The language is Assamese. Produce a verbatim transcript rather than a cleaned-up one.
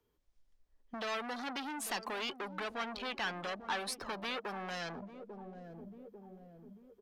দৰমহাবিহীন চাকৰি, উগ্ৰপন্থীৰ তাণ্ডৱ আৰু স্থবিৰ উন্নয়ন।